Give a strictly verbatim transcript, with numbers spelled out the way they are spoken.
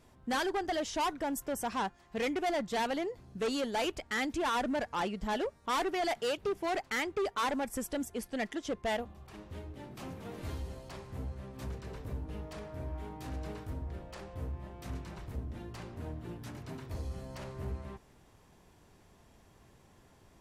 నాలుగు వందల shot guns తో సహా రెండు వేల జావెలిన్, వెయ్యి లైట్ యాంటీ ఆర్మర్ ఆయుధాలు, ఆరు వేల eighty four anti armour systems ఇస్తున్నట్లు చెప్పారు.